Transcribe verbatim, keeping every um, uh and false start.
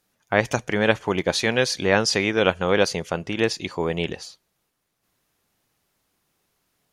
A estas primeras publicaciones le han seguido las novelas infantiles y juveniles.